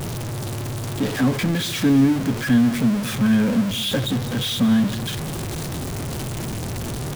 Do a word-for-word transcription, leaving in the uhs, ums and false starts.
The alchemist removed the pan from the fire and set it aside.